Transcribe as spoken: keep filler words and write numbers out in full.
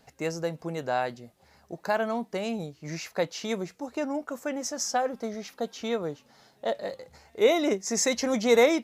certeza da impunidade. O cara não tem justificativas porque nunca foi necessário ter justificativas. É, é, ele se sente no direito